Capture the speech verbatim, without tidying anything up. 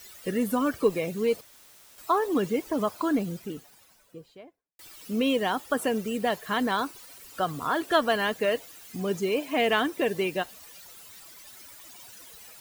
Resort کو گئے ہوئے تھے اور مجھے توقع نہیں تھی کہ شیف میرا پسندیدہ کھانا کمال کا بنا کر مجھے حیران کر دے گا۔